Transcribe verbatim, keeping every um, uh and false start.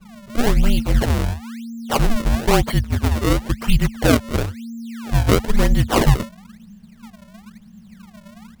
Poor Mabel bolted with an orthopedic opera recommended